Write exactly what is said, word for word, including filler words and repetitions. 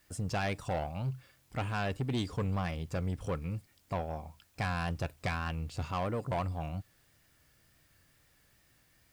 ตัดสินใจของประธานาธิบดีคนใหม่จะมีผลต่อการจัดการสภาวะโลกร้อนของ